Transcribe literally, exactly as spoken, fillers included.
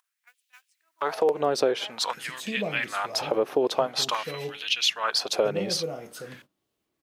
Both organisations on European mainland have a full-time staff of religious rights attorneys.